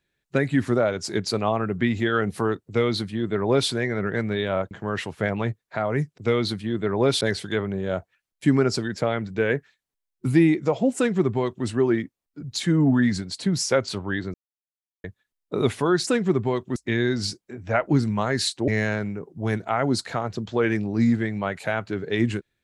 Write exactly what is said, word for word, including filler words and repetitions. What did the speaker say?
Thank you for that. It's it's an honor to be here. And for those of you that are listening and that are in the uh, commercial family, howdy. Those of you that are listening, thanks for giving me a few minutes of your time today. The, the whole thing for the book was really two reasons, two sets of reasons. The first thing for the book was is that was my story. And when I was contemplating leaving my captive agent